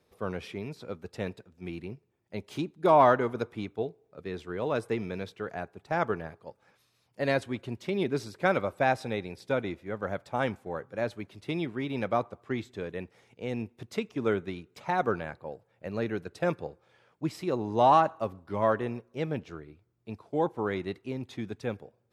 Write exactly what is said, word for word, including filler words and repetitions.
furnishings of the tent of meeting, and keep guard over the people of Israel as they minister at the tabernacle. And as we continue, this is kind of a fascinating study if you ever have time for it, but as we continue reading about the priesthood, and in particular the tabernacle and later the temple, we see a lot of garden imagery incorporated into the temple.